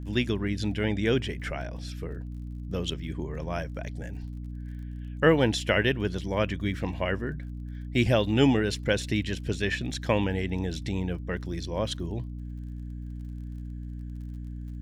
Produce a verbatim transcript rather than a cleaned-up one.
legal reason during the O J trials, for those of you who were alive back then. Irwin started with his law degree from Harvard. He held numerous prestigious positions, culminating as dean of Berkeley's law school.